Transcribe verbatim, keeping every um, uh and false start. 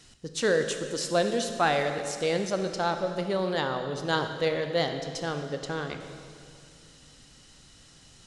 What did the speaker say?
The church with the slender spire that stands on the top of the hill now was not there then to tell me the time.